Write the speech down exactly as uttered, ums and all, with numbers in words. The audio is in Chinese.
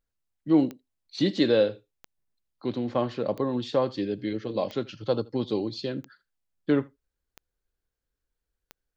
用积极的沟通方式，而不是用消极的，比如说老是指出他的不足，先就是